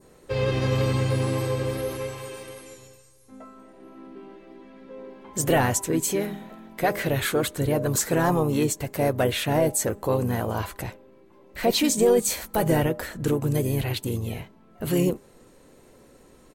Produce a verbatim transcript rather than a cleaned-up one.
Здравствуйте. Как хорошо, что рядом с храмом есть такая большая церковная лавка. Хочу сделать подарок другу на день рождения. Вы